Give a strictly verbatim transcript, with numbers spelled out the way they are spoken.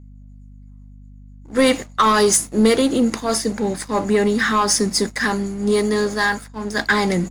Rib ice made it impossible for building houses to come near than from the island.